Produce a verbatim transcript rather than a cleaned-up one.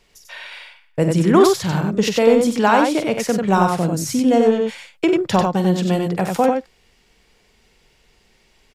Wenn Sie Lust haben, bestellen Sie gleiche Exemplar von C-Level im Top-Management Erfolg